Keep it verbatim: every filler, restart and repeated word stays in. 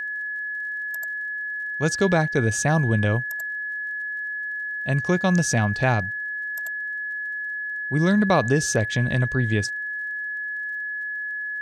Let's go back to the sound window and click on the sound tab. We learned about this section in a previous